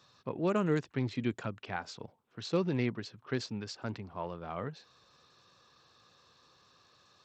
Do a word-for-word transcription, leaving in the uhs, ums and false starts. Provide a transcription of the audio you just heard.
But what on earth brings you to Cub Castle? For so the neighbors have christened this hunting hall of ours.